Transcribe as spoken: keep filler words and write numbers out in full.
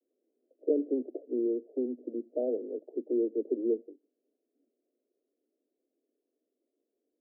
Quentin's career seemed to be falling as quickly as it had risen.